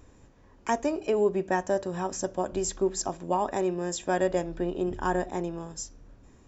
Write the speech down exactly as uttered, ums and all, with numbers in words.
I think it would be better to help support these groups of wild animals rather than bring in other animals